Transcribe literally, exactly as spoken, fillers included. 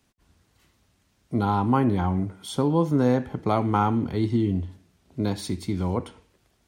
Na, mae'n iawn, sylwodd neb heblaw mam ei hun, nes i ti ddod.